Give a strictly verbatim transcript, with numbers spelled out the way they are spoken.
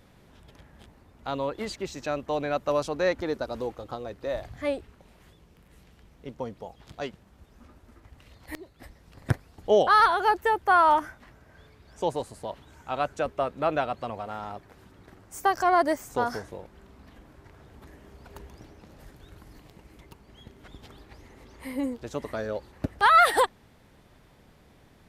あの意識してちゃんと狙った場所で切れたかどうか考えて、はい、一本一本、はいおあ上がっちゃった。そうそうそうそう上がっちゃった。なんで上がったのかな。下からですか。そうそうそうじゃあちょっと変えよう。あ